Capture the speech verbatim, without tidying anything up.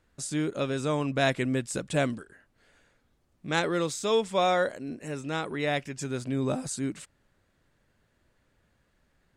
lawsuit of his own back in mid-September. Matt Riddle so far has not reacted to this new lawsuit.